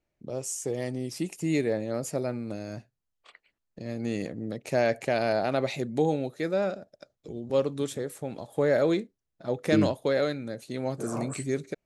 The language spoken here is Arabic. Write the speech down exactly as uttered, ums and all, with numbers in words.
بس يعني في كتير يعني مثلا آه، يعني ك ك انا بحبهم وكده، وبرضه شايفهم اقوياء قوي، او كانوا امم. اقوياء قوي، ان في معتزلين كتير